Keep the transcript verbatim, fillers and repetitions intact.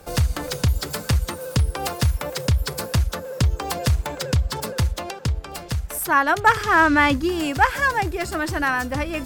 سلام به همگی به همگی شما شنونده های